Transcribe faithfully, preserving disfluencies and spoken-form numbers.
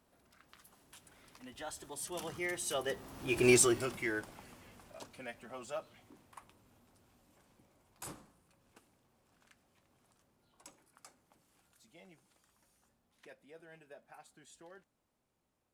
An adjustable swivel here so that you can easily hook your uh, connector hose up. So again, you've got the other end of that pass-through storage.